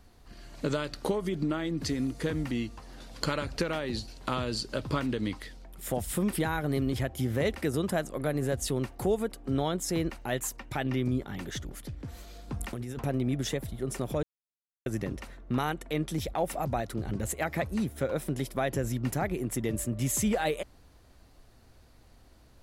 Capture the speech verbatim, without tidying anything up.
that COVID nineteen can be characterized as a pandemic. Vor fünf Jahren nämlich hat die Weltgesundheitsorganisation Covid neunzehn als Pandemie eingestuft. Und diese Pandemie beschäftigt uns noch heute. Der Präsident mahnt endlich Aufarbeitung an. Das R K I veröffentlicht weiter sieben Tage Inzidenzen. Die C I A